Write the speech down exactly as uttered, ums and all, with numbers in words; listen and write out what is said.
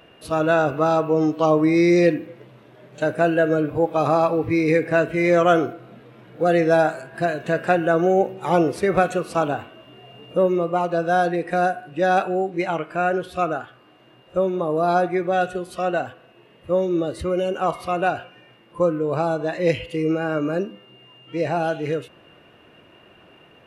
الصلاة باب طويل تكلم الفقهاء فيه كثيرا، ولذا تكلموا عن صفة الصلاة، ثم بعد ذلك جاءوا بأركان الصلاة، ثم واجبات الصلاة، ثم سنن الصلاة، كل هذا اهتماما بهذه الصلاة.